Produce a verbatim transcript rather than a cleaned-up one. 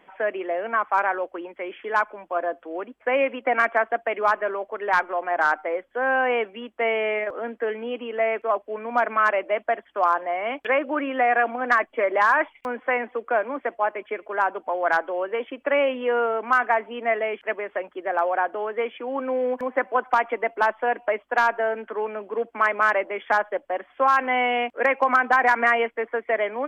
țările în afara locuinței și la cumpărături, să evite în această perioadă locurile aglomerate, să evite întâlnirile cu un număr mare de persoane. Regulile rămân aceleași, în sensul că nu se poate circula după ora douăzeci și trei, magazinele trebuie să închide la ora douăzeci și unu, nu se pot face deplasări pe stradă într-un grup mai mare de șase persoane. Recomandarea mea este să se renunțe